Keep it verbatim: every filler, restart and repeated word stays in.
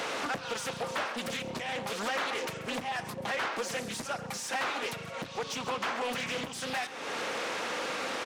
The simple fact that you can't relate it. We had the papers and you suckers hate it. What you gonna do when we get loose in that?